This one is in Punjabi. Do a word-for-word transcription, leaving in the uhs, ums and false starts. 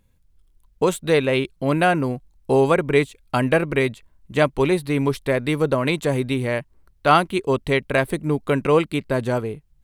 ਉਸ ਦੇ ਲਈ ਉਨ੍ਹਾਂ ਨੂੰ ਓਵਰ ਬ੍ਰਿਜ, ਅੰਡਰ ਬ੍ਰਿਜ ਜਾਂ ਪੁਲਿਸ ਦੀ ਮੁਸ਼ਤੈਦੀ ਵਧਾਉਣੀ ਚਾਹੀਦੀ ਹੈ ਤਾਂ ਕਿ ਉੱਥੇ ਟ੍ਰੈਫਿਕ ਨੂੰ ਕੰਟਰੋਲ ਕੀਤਾ ਜਾਵੇ।